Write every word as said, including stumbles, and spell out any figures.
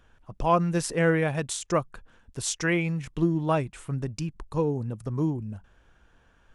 Upon this area had struck the strange blue light from the deep cone of the moon.